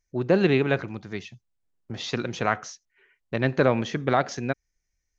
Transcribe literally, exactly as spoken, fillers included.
وده اللي بيجيب لك الموتيفيشن، مش مش العكس. لان انت لو مشيت بالعكس، ان